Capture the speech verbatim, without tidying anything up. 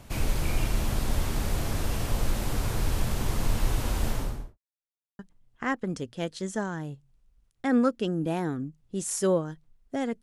happened to catch his eye, and looking down, he saw that a